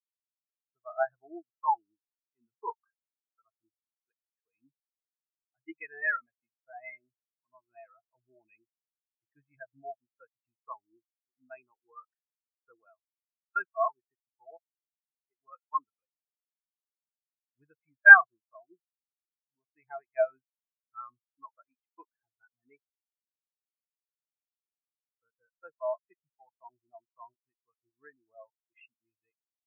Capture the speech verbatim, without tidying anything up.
so that I have all the songs in the book that I can flick between. I did get an error message saying, well not an error, a warning, because you have more than thirty-two songs, it may not work so well. So far with fifty-four, it works wonderfully. With a few thousand songs, we'll see how it goes. Um, not that each book has that many, but uh, so far fifty-four songs in OnSong, and it's working really well with sheet music